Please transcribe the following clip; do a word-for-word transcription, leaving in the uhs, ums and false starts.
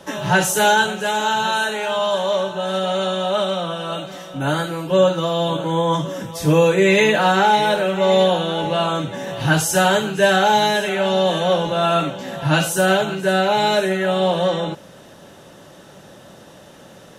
حسن دریابم من غلام و توی اربابم حسن دریابم حسن دریابم